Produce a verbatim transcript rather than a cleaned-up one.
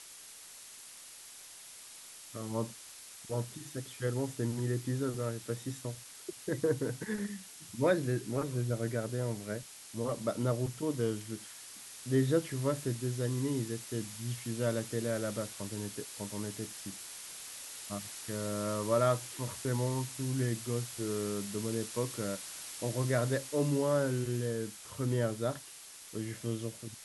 Alors, One One Piece, actuellement, c'est mille épisodes, hein, et pas six cents. Moi, je les, moi, je les ai regardés en vrai. Moi, bah, Naruto, de- je- déjà, tu vois, ces deux animés, ils étaient diffusés à la télé à la base quand on était, quand on était petit. Parce que, voilà, forcément, tous les gosses de, de mon époque, euh, on regardait au moins les premières arcs. Je faisais